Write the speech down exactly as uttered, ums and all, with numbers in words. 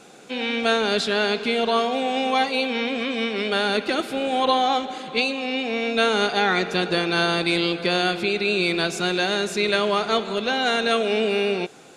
إما شاكرا وإما كفورا إنا أعتدنا للكافرين سلاسل وأغلالا